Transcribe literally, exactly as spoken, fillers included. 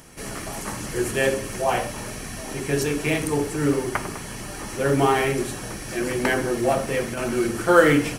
is dead. Why? Because they can't go through their minds and remember what they've done to encourage